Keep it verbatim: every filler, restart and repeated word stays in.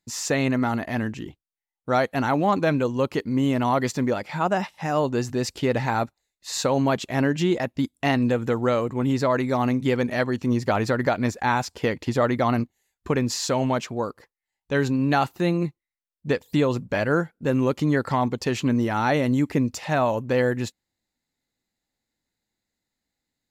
insane amount of energy, right? And I want them to look at me in August and be like, how the hell does this kid have so much energy at the end of the road when he's already gone and given everything he's got? He's already gotten his ass kicked. He's already gone and put in so much work. There's nothing that feels better than looking your competition in the eye and you can tell they're just